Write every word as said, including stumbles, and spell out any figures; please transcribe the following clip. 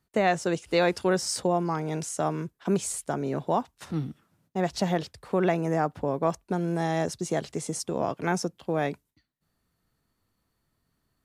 Det er så viktig, og jeg tror det er så mange som har mistet mye håp. Mm. Jeg vet ikke helt hvor lenge det har pågått, men eh, spesielt de siste årene så tror jeg